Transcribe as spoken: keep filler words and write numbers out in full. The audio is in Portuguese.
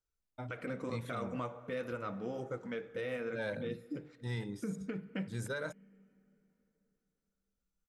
Tá querendo colocar Enfim, alguma pedra na boca, comer pedra, é, comer. isso. De zero a